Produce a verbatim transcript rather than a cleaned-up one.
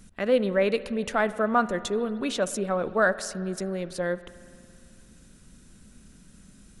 At any rate, it can be tried for a month or two, and we shall see how it works, he musingly observed.